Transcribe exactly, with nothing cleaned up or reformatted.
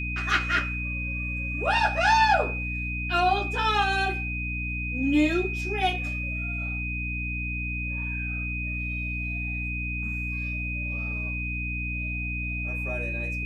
Woohoo! Old dog. New trick. Wow. Our Friday nights